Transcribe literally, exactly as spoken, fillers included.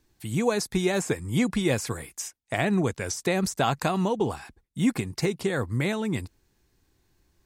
for U S P S and U P S rates. And with the Stamps dot com mobile app, you can take care of mailing and